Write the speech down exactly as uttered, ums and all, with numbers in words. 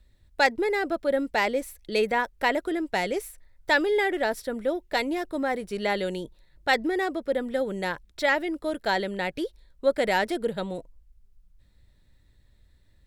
Padmanabhapuram palace లేదా Kalkulam palace, Tamil Nadu రాష్ట్రంలో కన్యాకుమారి జిల్లాలోని పద్మనాభపురంలో ఉన్న ట్రావెన్కోర్ కాలం నాటి ఒక రాజగృహము.